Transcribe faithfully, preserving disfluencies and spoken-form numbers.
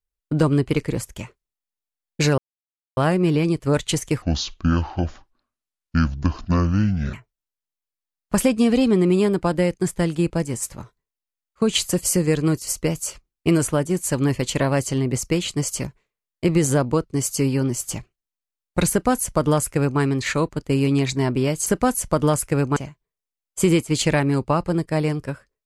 Дом на перекрестке. Желаю Милене творческих успехов и вдохновения. В последнее время на меня нападает ностальгия по детству. Хочется все вернуть вспять и насладиться вновь очаровательной беспечностью и беззаботностью юности. Просыпаться под ласковый мамин шепот и ее нежный объятие, сыпаться под ласковой мать, сидеть вечерами у папы на коленках,